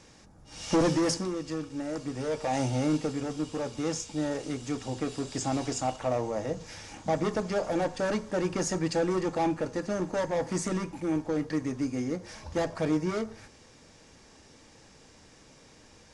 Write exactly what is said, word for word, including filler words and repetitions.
पूरे देश में ये जो नए विधेयक आए हैं, इनके विरोध में पूरा देश एकजुट होकर किसानों के साथ खड़ा हुआ है। अभी तक जो अनौपचारिक तरीके से बिचौलिए जो काम करते थे, उनको अब ऑफिशियली उनको एंट्री दे दी गई है कि आप खरीदिए।